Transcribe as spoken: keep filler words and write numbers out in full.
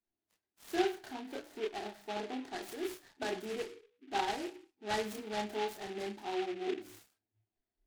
Serve comfort food at affordable prices, but did it by rising rentals and manpower woes.